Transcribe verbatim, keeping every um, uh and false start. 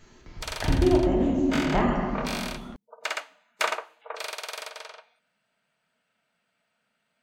Привет, Анис. Да.